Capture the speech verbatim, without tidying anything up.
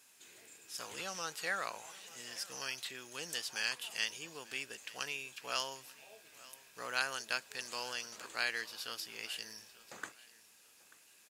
So Leo Montero is going to win this match, and he will be the twenty twelve Rhode Island Duck Pin Bowling Proprietors Association